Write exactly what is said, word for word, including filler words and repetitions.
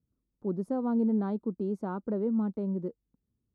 புதுசா வாங்கின நாய்க்குட்டி சாப்பிடவே மாட்டேங்குது.